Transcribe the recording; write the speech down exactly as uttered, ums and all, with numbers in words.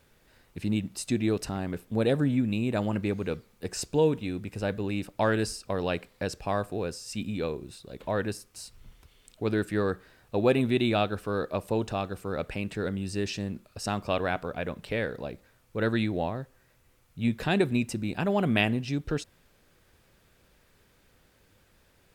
if you need studio time, if whatever you need, I want to be able to explode you, because I believe artists are like as powerful as C E Os. Like artists, whether if you're a wedding videographer, a photographer, a painter, a musician, a SoundCloud rapper, I don't care. Like whatever you are, you kind of need to be, I don't want to manage you per se.